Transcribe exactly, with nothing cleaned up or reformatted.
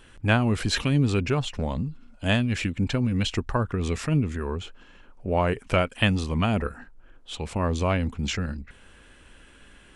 Now, if his claim is a just one, and if you can tell me Mister Parker is a friend of yours, why, that ends the matter, so far as I am concerned.